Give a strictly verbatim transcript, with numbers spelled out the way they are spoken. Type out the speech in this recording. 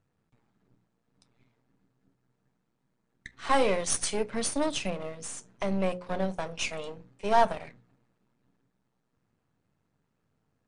Hires two personal trainers and make one of them train the other.